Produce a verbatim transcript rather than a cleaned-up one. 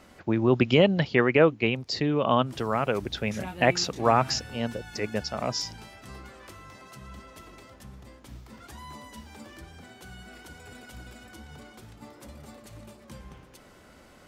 We will begin. Here we go. Game two on Dorado between X, Rox, and Dignitas.